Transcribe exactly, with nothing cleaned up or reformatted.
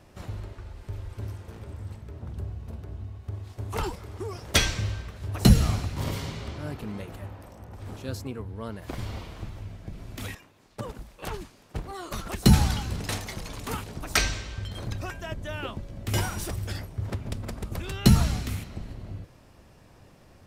I can make it. Just need to run it. Put that down!